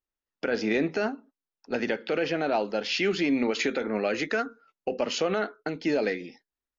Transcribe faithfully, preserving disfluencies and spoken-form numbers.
Presidenta, la directora general d'Arxius i Innovació Tecnològica o persona en qui delegui.